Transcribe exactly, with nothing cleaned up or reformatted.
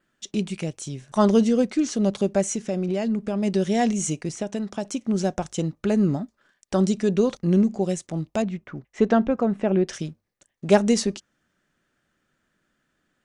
éducative. Prendre du recul sur notre passé familial nous permet de réaliser que certaines pratiques nous appartiennent pleinement, tandis que d'autres ne nous correspondent pas du tout. C'est un peu comme faire le tri. Garder ce qui